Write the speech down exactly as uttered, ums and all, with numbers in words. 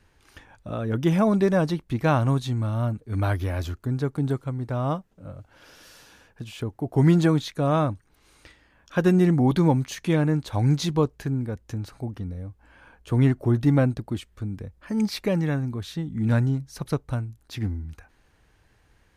어, 여기 해운대는 아직 비가 안 오지만 음악이 아주 끈적끈적합니다. 어, 해주셨고, 고민정 씨가 하던 일 모두 멈추게 하는 정지 버튼 같은 선곡이네요. 종일 골디만 듣고 싶은데 한 시간이라는 것이 유난히 섭섭한 지금입니다.